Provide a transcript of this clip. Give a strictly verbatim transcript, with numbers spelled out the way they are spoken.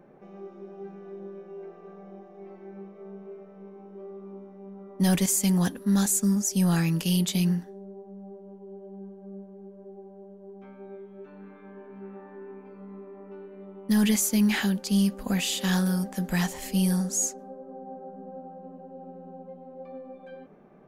Noticing what muscles you are engaging. Noticing how deep or shallow the breath feels.